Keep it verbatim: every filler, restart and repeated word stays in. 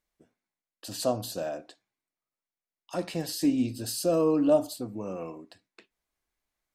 The song said, I can see the soul of the world.